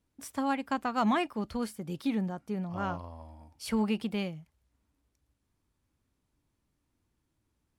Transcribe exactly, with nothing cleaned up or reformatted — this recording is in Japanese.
伝わり方がマイクを通してできるんだっていうのが衝撃で、